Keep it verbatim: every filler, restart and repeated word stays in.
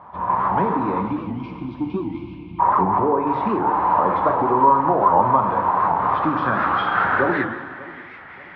may be ending in this institution. Employees here are expected to learn more on Monday. Steve Sanders, W.